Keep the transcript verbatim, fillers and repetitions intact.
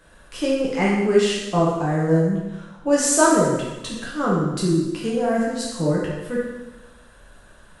King Anguish of Ireland was summoned to come to King Arthur's court for